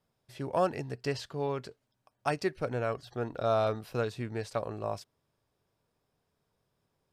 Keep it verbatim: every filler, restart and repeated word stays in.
If you aren't in the Discord, I did put an announcement um, for those who missed out on last